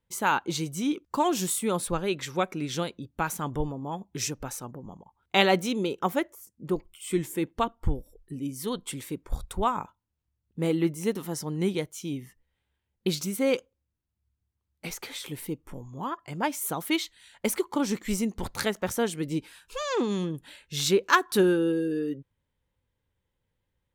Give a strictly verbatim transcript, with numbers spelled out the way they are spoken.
Ça, j'ai dit, quand je suis en soirée et que je vois que les gens, ils passent un bon moment, je passe un bon moment. Elle a dit, mais en fait, donc tu le fais pas pour les autres, tu le fais pour toi. Mais elle le disait de façon négative. Et je disais, est-ce que je le fais pour moi? Am I selfish? Est-ce que quand je cuisine pour treize personnes, je me dis, hmm, j'ai hâte... Euh...